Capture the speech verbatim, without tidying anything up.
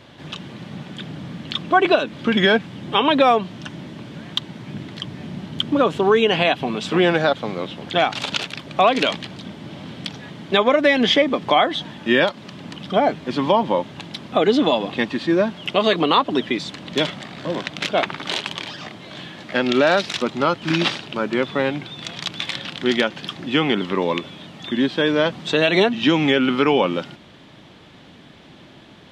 Pretty good. Pretty good. I'm gonna go. I'm gonna go three and a half on this. Three one. and a half on this one. Yeah, I like it though. Now, what are they in the shape of? Cars? Yeah. All right. It's a Volvo. Oh, it is a Volvo. Can't you see that? Looks like a Monopoly piece. Yeah. Volvo. Okay. And last but not least, my dear friend, we got Djungelvrål. Could you say that? Say that again? Djungelvrål.